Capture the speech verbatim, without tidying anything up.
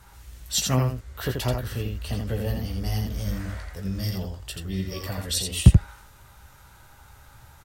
Strong cryptography can prevent a man in the middle to read a conversation.